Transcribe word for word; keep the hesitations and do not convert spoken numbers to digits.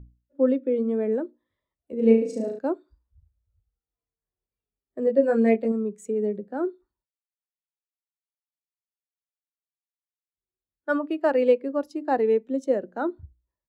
പുളി പിഴിഞ്ഞ വെള്ളം ഇതിലേക്ക് ചേർക്കാം. എന്നിട്ട് നന്നായിട്ടങ്ങ് മിക്സ് ചെയ്തെടുക്കാം. നമുക്ക് ഈ കറിയിലേക്ക് കുറച്ച് കറിവേപ്പില ചേർക്കാം.